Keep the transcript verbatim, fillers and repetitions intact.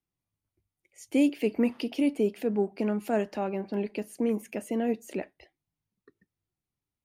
Stig fick mycket kritik för boken om företagen som lyckats minska sina utsläpp.